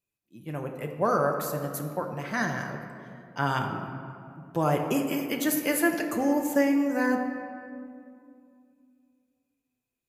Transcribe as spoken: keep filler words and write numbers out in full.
you know, it, it works and it's important to have. Um, but it, it, it just isn't the cool thing that